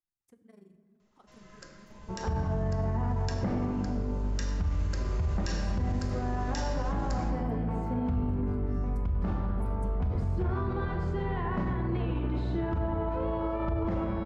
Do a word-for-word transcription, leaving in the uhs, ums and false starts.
Trước đây, họ thường